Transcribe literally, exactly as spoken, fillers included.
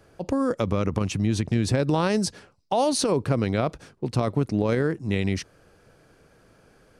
About a bunch of music news headlines. Also coming up, we'll talk with lawyer Nanish